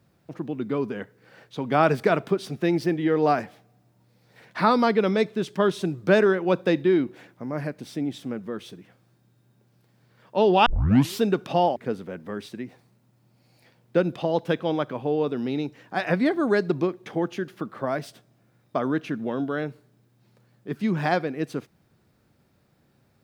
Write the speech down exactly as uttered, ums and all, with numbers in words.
comfortable to go there. So God has got to put some things into your life. How am I going to make this person better at what they do? I might have to send you some adversity. Oh, why listen to Paul? Because of adversity. Doesn't Paul take on like a whole other meaning? I, have you ever read the book Tortured for Christ by Richard Wurmbrand? If you haven't, it's a